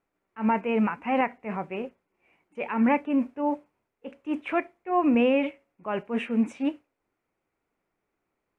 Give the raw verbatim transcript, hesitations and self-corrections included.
আমাদের মাথায় রাখতে হবে যে আমরা কিন্তু একটি ছোট্ট মেয়ের গল্প শুনছি,